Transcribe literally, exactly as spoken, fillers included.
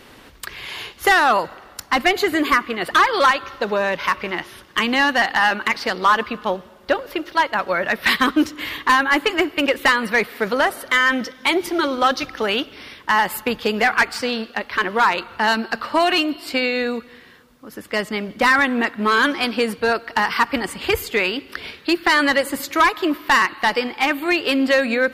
So, adventures in happiness. I like the word happiness. I know that um, actually a lot of people don't seem to like that word, I found. Um, I think they think it sounds very frivolous, and etymologically uh, speaking, they're actually uh, kind of right. Um, according to, what's this guy's name? Darren McMahon, in his book, uh, Happiness History, he found that it's a striking fact that in every Indo-European